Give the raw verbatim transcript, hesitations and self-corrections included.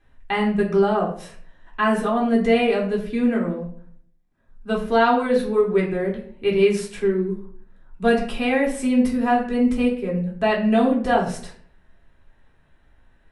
and the glove, as on the day of the funeral. The flowers were withered, it is true, but care seemed to have been taken that no dust